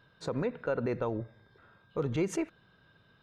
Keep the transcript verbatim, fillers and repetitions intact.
submit कर देता हूँ और जैसे